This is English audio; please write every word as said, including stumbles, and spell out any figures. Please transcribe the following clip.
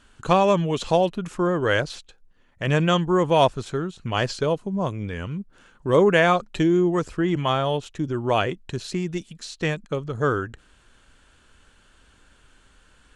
The column was halted for a rest, and a number of officers, myself among them, rode out two or three miles to the right to see the extent of the herd.